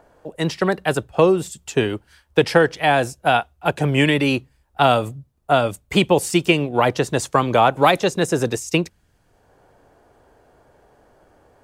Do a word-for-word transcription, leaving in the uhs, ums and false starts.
instrument as opposed to the church as uh, a community of, of people seeking righteousness from God. Righteousness is a distinct